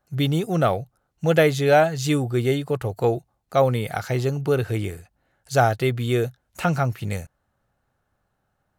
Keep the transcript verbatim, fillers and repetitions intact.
बिनि उनाव मोदायजोआ जिउ गैयै गथ'खौ गावनि आखायजों बोर होयो जाहाथे बियो थांखांफिनो।